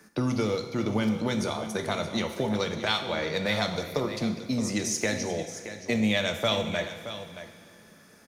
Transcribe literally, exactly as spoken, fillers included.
through the through the win win zones. They kind of you know formulate it that way, and they have the thirteenth easiest schedule in the N F L.